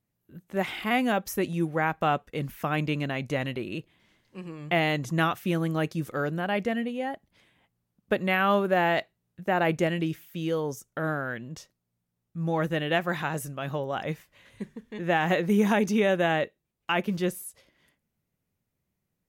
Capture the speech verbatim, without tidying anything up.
the hang-ups that you wrap up in finding an identity mm-hmm. and not feeling like you've earned that identity yet. But now that that identity feels earned more than it ever has in my whole life, that the idea that I can just